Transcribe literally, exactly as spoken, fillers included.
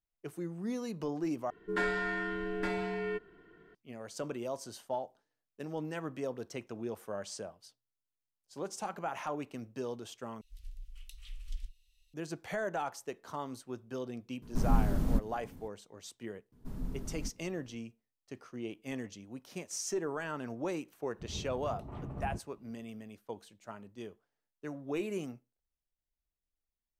if we really believe our, you know, or somebody else's fault, then we'll never be able to take the wheel for ourselves. So let's talk about how we can build a strong. There's a paradox that comes with building deep desire or life force or spirit. It takes energy to create energy. We can't sit around and wait for it to show up, but that's what many, many folks are trying to do. They're waiting